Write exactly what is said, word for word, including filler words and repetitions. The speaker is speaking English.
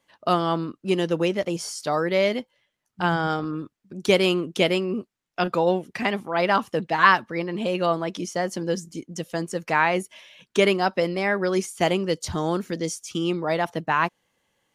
Um, you know, the way that they started, um, getting getting a goal kind of right off the bat, Brandon Hagel, and like you said, some of those d- defensive guys getting up in there, really setting the tone for this team right off the bat.